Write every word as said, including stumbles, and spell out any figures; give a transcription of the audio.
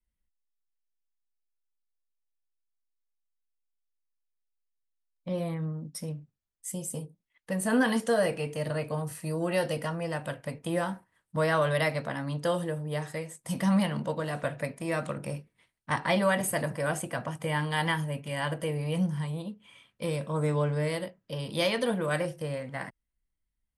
Em, sí, sí, sí. Pensando en esto de que te reconfigure o te cambie la perspectiva, voy a volver a que para mí todos los viajes te cambian un poco la perspectiva porque a- hay lugares a los que vas y capaz te dan ganas de quedarte viviendo ahí eh, o de volver. Eh, y hay otros lugares que la,